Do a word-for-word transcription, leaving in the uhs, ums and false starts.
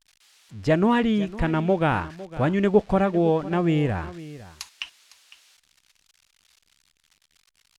Januari kana Mugaa kwanyu nĩ gũkoragwo na wĩra.